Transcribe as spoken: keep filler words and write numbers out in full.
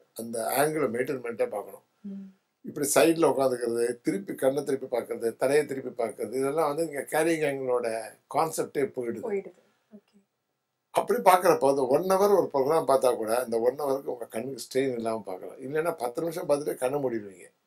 அந்த ஆங்கிள் மெயின்டைன்மெண்ட்டே பார்க்கணும். இப்படி சைடில் உட்காந்துக்கிறது, திருப்பி கண்ணை திருப்பி பார்க்கறது, தலையை திருப்பி பார்க்கறது, இதெல்லாம் வந்து இங்கே கேரிங் ஆங்கிளோட கான்செப்டே போயிடுது. அப்படி பார்க்குறப்போ அது ஒன் ஹவர் ஒரு ப்ரோக்ராம் பார்த்தா கூட இந்த ஒன் ஹவருக்கு உங்கள் கண்ணுக்கு ஸ்ட்ரெயின் இல்லாமல் பார்க்கலாம். இல்லைன்னா பத்து நிமிஷம் பார்த்துட்டு கண்ணை மூடிடுவீங்க.